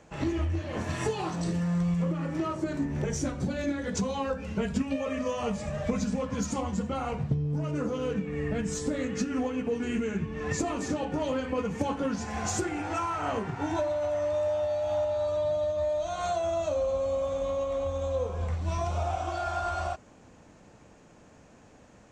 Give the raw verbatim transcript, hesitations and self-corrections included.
He don't give a fuck about nothing except playing that guitar and doing what he loves, which is what this song's about. Brotherhood and staying true to what you believe in. The song's called Broham, motherfuckers. Sing it loud! Whoa!